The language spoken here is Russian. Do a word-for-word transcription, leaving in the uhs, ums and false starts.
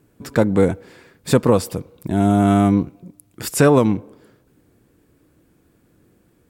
Как бы все просто. В целом